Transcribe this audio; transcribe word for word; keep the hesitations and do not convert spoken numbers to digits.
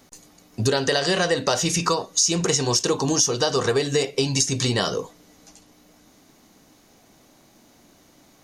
Durante la Guerra del Pacífico siempre se mostró como un soldado rebelde e indisciplinado.